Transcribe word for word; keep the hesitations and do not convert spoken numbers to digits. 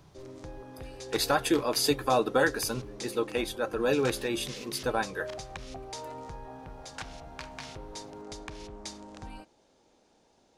A statue of Sigvald Bergesen is located at the railway station in Stavanger.